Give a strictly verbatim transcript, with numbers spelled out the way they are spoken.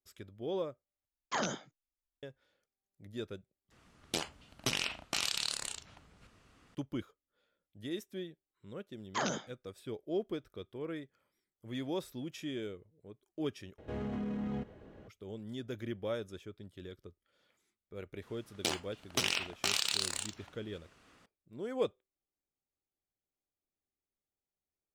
баскетбола. Где-то тупых действий, но, тем не менее, это все опыт, который в его случае вот очень, что он не догребает за счет интеллекта. Приходится догребать, как говорится, за счет сбитых коленок. Ну и вот,